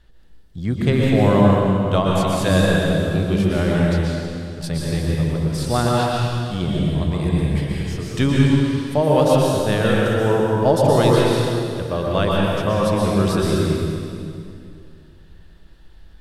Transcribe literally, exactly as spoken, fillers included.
U K forum dot C Z English variant, the same thing with a slash E N on the end. So do follow us there for all stories about life at Charles University.